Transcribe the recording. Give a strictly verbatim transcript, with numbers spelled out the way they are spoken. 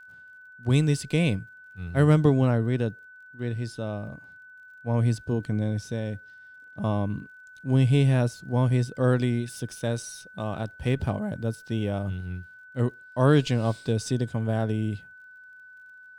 win this game. Mm-hmm. I remember when I read a read his uh one of his book, and then they say um when he has one of his early success uh, at PayPal, right? That's the uh, mm-hmm. or, origin of the Silicon Valley